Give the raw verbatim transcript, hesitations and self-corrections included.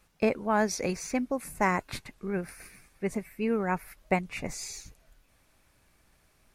It was a simple thatched roof with a few rough benches.